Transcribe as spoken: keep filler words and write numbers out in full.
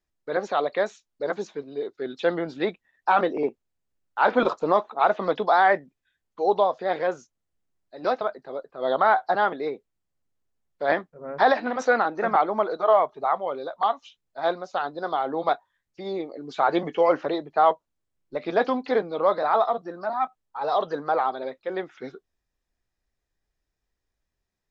بنافس على كاس، بنافس في ال في الشامبيونز ليج، اعمل ايه؟ عارف الاختناق، عارف لما تبقى قاعد في اوضه فيها غاز، اللي هو طب طب طب يا جماعه انا اعمل ايه؟ فاهم؟ تمام. هل احنا مثلا عندنا معلومه الاداره بتدعمه ولا لا؟ ما اعرفش. هل مثلا عندنا معلومه في المساعدين بتوعه، الفريق بتاعه؟ لكن لا تنكر ان الراجل على ارض الملعب، على ارض الملعب انا بتكلم في